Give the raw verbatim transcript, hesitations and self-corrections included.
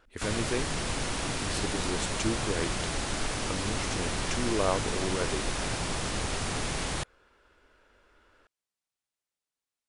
If anything, he considers this too great, a minstrel too loud already.